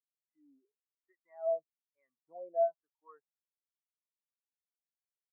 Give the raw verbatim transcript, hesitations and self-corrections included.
to sit down and join us. Of course,